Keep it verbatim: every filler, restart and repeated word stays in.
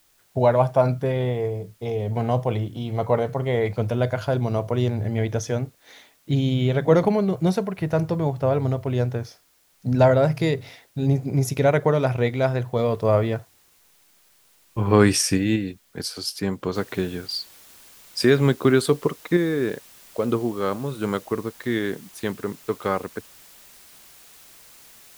jugar bastante eh, Monopoly y me acordé porque encontré la caja del Monopoly en, en mi habitación y recuerdo como no, no sé por qué tanto me gustaba el Monopoly antes. La verdad es que ni, ni siquiera recuerdo las reglas del juego todavía. Uy, sí, esos tiempos aquellos. Sí, es muy curioso porque cuando jugábamos yo me acuerdo que siempre me tocaba repetir